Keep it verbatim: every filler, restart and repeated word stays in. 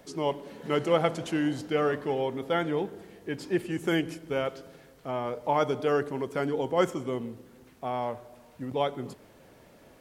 It's not, you know, do I have to choose Derek or Nathaniel? It's if you think that uh, either Derek or Nathaniel or both of them are, you would like them to.